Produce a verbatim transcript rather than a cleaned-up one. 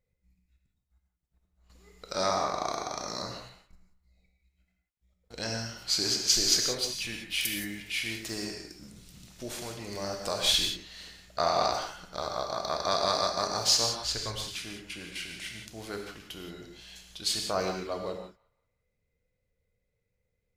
Ah, hein, c'est c'est- c'est comme si tu, tu, tu étais profondément attaché à, à, à, à, à- à ça. C'est comme si tu, tu, tu, tu ne pouvais plus te, te séparer de la boîte.